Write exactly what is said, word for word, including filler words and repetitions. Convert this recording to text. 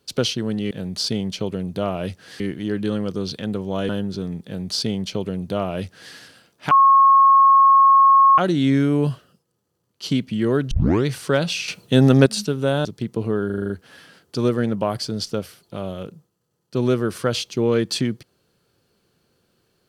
especially when you and seeing children die. You're dealing with those end of life times and, and seeing children die. How, how do you keep your joy fresh in the midst of that? The people who are delivering the boxes and stuff uh, deliver fresh joy to people.